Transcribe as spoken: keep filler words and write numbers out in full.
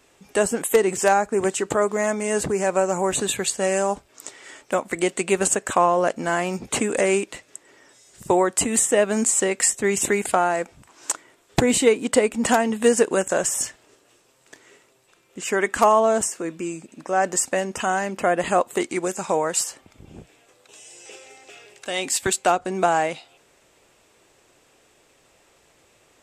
doesn't fit exactly what your program is, we have other horses for sale. Don't forget to give us a call at nine two eight, four two seven, six three three five. Appreciate you taking time to visit with us. Be sure to call us. We'd be glad to spend time, try to help fit you with a horse. Thanks for stopping by.